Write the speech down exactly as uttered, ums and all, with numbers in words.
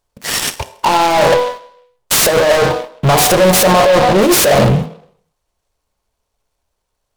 Uh, so there must have been some other reason